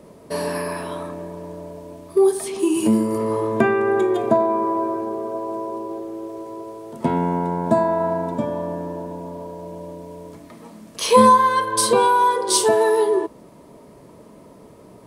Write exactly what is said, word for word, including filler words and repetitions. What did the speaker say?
With you, Captain